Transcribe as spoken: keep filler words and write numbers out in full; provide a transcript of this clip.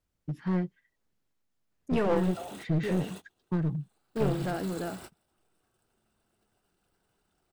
你猜有谁是那种？有的有的。